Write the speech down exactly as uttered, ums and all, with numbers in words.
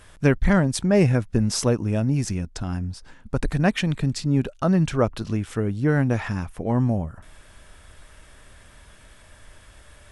Their parents may have been slightly uneasy at times, but the connection continued uninterruptedly for a year and a half or more.